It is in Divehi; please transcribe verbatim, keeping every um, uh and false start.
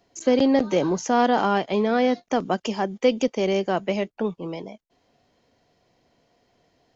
އިސްވެރިންނަށް ދެ މުސާރަޢާ ޢިނާޔަތްތައް ވަކި ހައްދެއްގެ ތެރޭގައި ބެހެއްޓުން ހިމެނެ